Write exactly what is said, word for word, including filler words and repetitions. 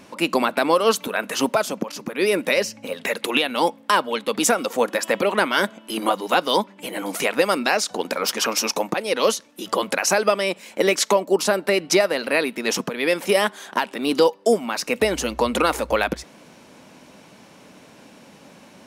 Kiko Matamoros, durante su paso por Supervivientes, el tertuliano ha vuelto pisando fuerte este programa y no ha dudado en anunciar demandas contra los que son sus compañeros, y contra Sálvame, el ex concursante ya del reality de supervivencia ha tenido un más que tenso encontronazo con la presidencia.